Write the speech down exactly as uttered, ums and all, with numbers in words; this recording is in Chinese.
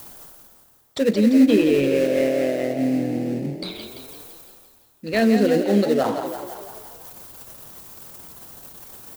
这个经典，你刚才说的是公的对吧？